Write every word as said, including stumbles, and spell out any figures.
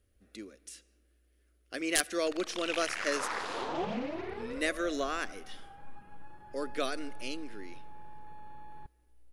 do it. I mean, after all, which one of us has never lied or gotten angry